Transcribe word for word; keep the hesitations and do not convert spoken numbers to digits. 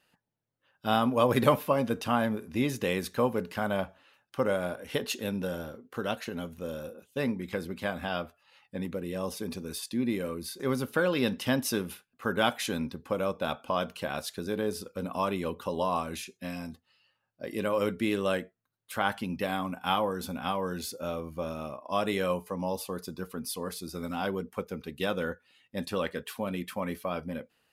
Um, well, we don't find the time these days. COVID kind of put a hitch in the production of the thing because we can't have anybody else into the studios. It was a fairly intensive production to put out that podcast because it is an audio collage, and uh, you know, it would be like tracking down hours and hours of uh, audio from all sorts of different sources, and then I would put them together into like a twenty, twenty-five minute